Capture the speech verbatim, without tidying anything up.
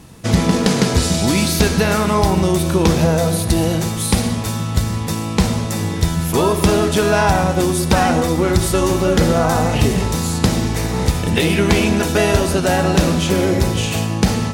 We sat down on those courthouse steps, fourth of July, those fireworks over our heads, and they ring the bells of that little church.